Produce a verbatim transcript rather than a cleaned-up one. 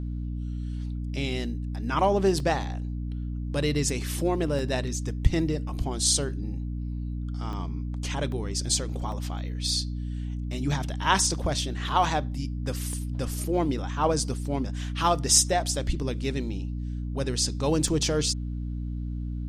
And not all of it is bad, but it is a formula that is dependent upon certain um, categories and certain qualifiers. And you have to ask the question, how have the, the, the formula, how is the formula, how have the steps that people are giving me, whether it's to go into a church,